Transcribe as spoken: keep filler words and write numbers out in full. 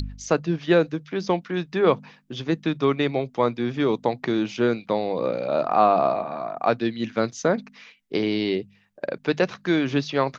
ça devient de plus en plus dur. Je vais te donner mon point de vue en tant que jeune dans, euh, à, à deux mille vingt-cinq et euh, peut-être que je suis en